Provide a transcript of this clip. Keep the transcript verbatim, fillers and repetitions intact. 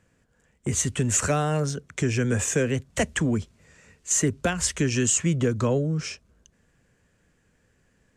Et c'est une phrase que je me ferais tatouer. C'est parce que je suis de gauche